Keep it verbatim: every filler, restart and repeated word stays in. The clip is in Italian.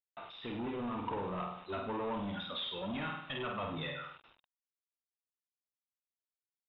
Seguirono ancora la Polonia-Sassonia e la Baviera.